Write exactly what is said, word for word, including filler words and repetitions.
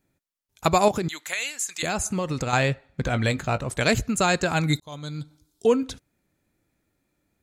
Aber auch in U K sind die ersten Model drei mit einem Lenkrad auf der rechten Seite angekommen und